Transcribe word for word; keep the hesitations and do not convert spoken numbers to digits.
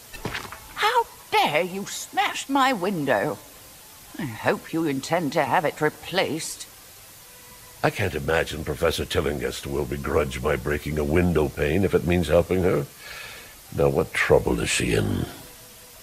How dare you smash my window? I hope you intend to have it replaced. I can't imagine Professor Tillinghast will begrudge my breaking a window pane if it means helping her. Now, what trouble is she in?